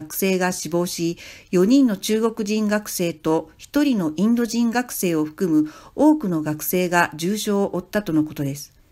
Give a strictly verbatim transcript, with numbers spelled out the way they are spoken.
学生が死亡し、よにんの中国人学生とひとりのインド人学生を含む多くの学生が重傷を負ったとのことです。